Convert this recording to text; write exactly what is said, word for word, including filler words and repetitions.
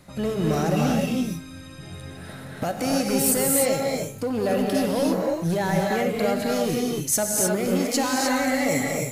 आपने मार ली। पति गुस्से में तुम लड़की हो या आईपीएल ट्रॉफी सब तुम्हें ही चाह रहे हैं।